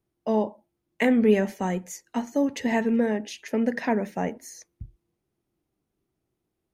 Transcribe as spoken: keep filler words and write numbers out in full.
or embryophytes are thought to have emerged from the charophytes.